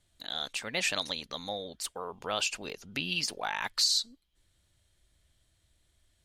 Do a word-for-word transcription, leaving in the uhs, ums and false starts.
Uh, traditionally, the molds were brushed with beeswax.